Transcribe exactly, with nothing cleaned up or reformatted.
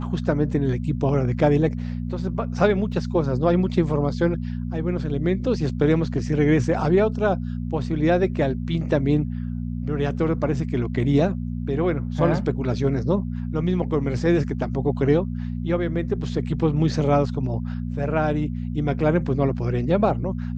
justamente en el equipo ahora de Cadillac. Entonces va, sabe muchas cosas, ¿no? Hay mucha información, hay buenos elementos y esperemos que sí regrese. Había otra posibilidad de que Alpine también, Briatore parece que lo quería, pero bueno, son Ajá. especulaciones, ¿no? Lo mismo con Mercedes, que tampoco creo, y obviamente pues equipos muy cerrados como Ferrari y McLaren pues no lo podrían llamar, ¿no?